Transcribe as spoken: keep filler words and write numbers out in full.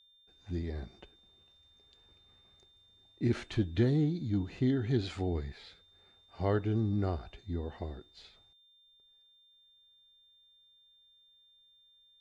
The End. If today you hear his voice, harden not your hearts.